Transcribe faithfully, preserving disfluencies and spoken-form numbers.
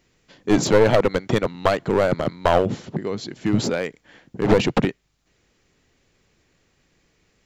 it's very hard to maintain a mic right at my mouth because it feels like maybe I should put it